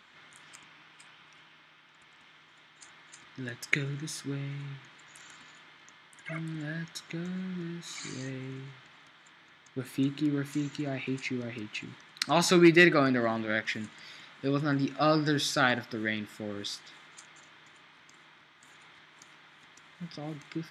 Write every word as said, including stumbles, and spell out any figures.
Let's go this way. Let's go this way. Rafiki, Rafiki, I hate you, I hate you. Also, we did go in the wrong direction. It was on the other side of the rainforest. It's all good